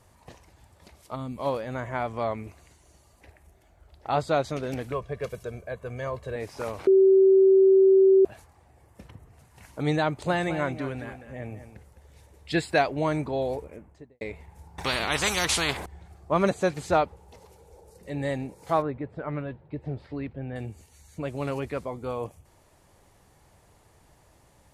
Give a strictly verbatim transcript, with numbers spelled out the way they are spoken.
Um, oh, and I have, um, I also have something to go pick up at the at the mail today, so. I mean, I'm planning, planning on doing, on doing that, that, and, and just that one goal today. But I think actually, well, I'm gonna set this up, and then probably get. To, I'm gonna get some sleep, and then, like when I wake up, I'll go.